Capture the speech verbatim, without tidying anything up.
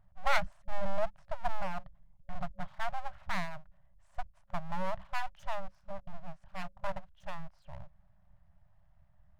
Thus in the midst of the mud and at the head of the flag sits the Lord High Chancellor in his High Court of Chancery.